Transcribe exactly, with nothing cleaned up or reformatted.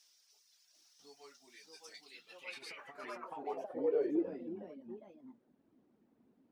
Då var det Bolin.